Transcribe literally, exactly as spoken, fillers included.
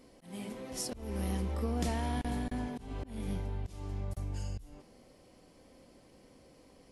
Solo e ancora